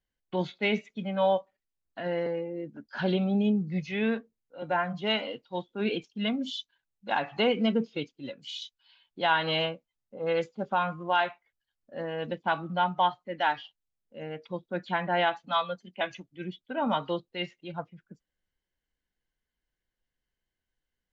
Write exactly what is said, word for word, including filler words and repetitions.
Dostoyevski'nin o e, kaleminin gücü e, bence Tolstoy'u etkilemiş. Belki de negatif etkilemiş. Yani e, Stefan Zweig e, mesela bundan bahseder. E, Tolstoy kendi hayatını anlatırken çok dürüsttür ama Dostoyevski'yi hafif